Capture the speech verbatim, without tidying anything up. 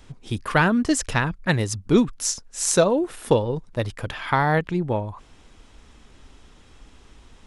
He crammed his cap and his boots so full that he could hardly walk.